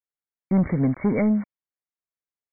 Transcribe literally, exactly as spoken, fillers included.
implementering